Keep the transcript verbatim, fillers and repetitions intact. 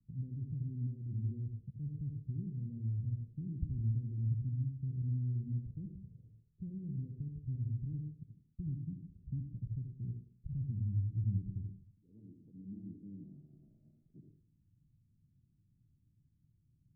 dans l'éternuement de violence importée, voilà la réaction du président de la République Emmanuel Macron. Quelle doit être la réponse politique suite à cette tragédie du métro? D'abord, mes premiers mots iront à